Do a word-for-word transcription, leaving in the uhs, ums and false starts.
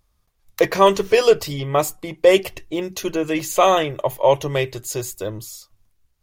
Accountability must be baked into the design of automated systems.